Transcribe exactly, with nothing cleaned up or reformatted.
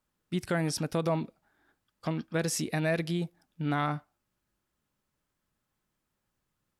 Bitcoin jest metodą konwersji energii na